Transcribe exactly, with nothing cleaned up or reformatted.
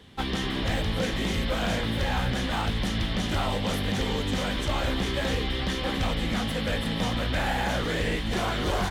Äpfel, Liebe im fernen Land. Glaube es mir gut, you enjoy every day. Und laut die ganze Welt, sie kommen American Rock.